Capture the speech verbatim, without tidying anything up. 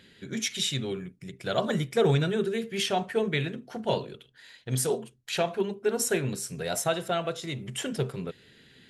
Üç kişiydi o ligler ama ligler oynanıyordu ve bir şampiyon belirlenip kupa alıyordu. Ya mesela o şampiyonlukların sayılmasında ya sadece Fenerbahçe değil bütün takımlar